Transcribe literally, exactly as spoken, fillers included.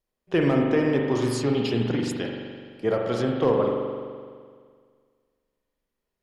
mantenne posizioni centriste, che rappresentò